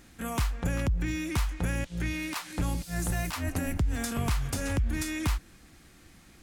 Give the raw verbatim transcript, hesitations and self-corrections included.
Pero baby, baby, no pensé que te quiero, baby.